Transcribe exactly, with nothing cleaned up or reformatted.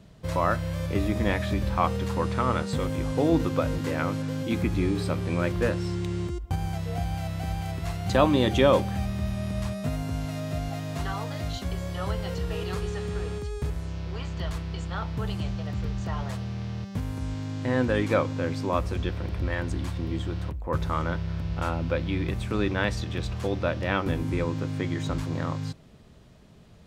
far is you can actually talk to Cortana. So if you hold the button down, you could do something like this. Tell me a joke. Knowledge is knowing a tomato is a fruit. Wisdom is not putting it in a fruit salad. And there you go. There's lots of different commands that you can use with Cortana, uh, but you, it's really nice to just hold that down and be able to figure something else.